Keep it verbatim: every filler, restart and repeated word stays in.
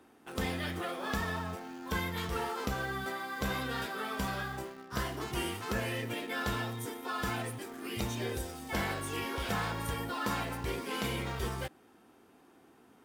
When I grow up, when I grow up, when I grow up, I will be brave enough to fight the creatures that you have to fight beneath the